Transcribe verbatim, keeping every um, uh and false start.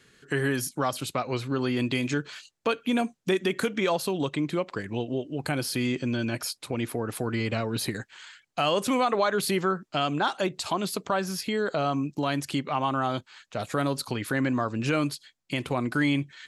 his roster spot was really in danger. But, you know, they, they could be also looking to upgrade. We'll we'll, we'll kind of see in the next twenty-four to forty-eight hours here. Uh, let's move on to wide receiver. Um, not a ton of surprises here. Um, Lions keep Amon-Ra, Josh Reynolds, Khalif Raymond, Marvin Jones, Antoine Green.